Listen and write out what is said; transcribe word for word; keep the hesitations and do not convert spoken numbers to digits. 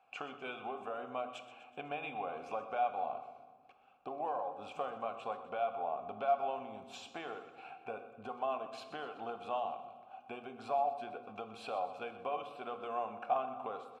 Truth is, we're very much, in many ways, like Babylon. The world is very much like Babylon. The Babylonian spirit, that demonic spirit, lives on. They've exalted themselves. They've boasted of their own conquest.